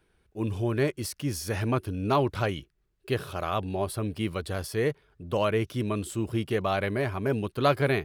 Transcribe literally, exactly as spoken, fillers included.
انہوں نے اس کی زحمت نہ اٹھائی کہ خراب موسم کی وجہ سے دورے کی منسوخی کے بارے میں ہمیں مطلع کریں۔